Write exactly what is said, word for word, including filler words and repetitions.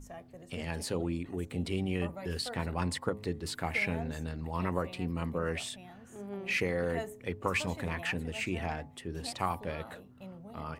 And so we, we continued this kind of unscripted discussion, and then one of our team members mm-hmm. shared a personal connection that she had to this topic. Uh,